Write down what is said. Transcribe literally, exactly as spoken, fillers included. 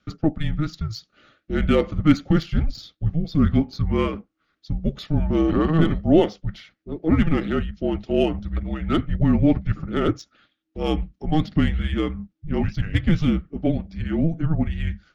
as property investors. And uh, for the best questions, we've also got some uh, some books from uh, Ben and Bryce, which I don't even know how you find time to be doing that. You wear a lot of different hats. Um, amongst being the, um, you know, obviously Mick is a, a volunteer. Everybody here